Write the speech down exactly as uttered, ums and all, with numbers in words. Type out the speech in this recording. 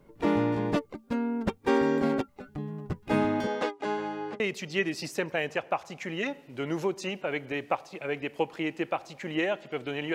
Étudier des systèmes planétaires particuliers, de nouveaux types, avec des, parti- avec des propriétés particulières qui peuvent donner lieu